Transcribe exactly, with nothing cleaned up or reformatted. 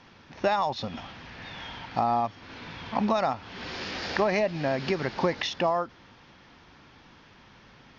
thousand. Uh, I'm going to go ahead and uh, give it a quick start.